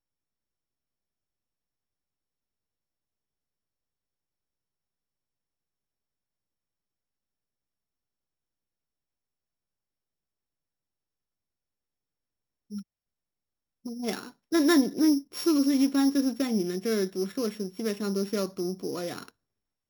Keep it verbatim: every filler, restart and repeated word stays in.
妈呀，那那你那是不是一般就是在你们这儿读硕士基本上都是要读博呀？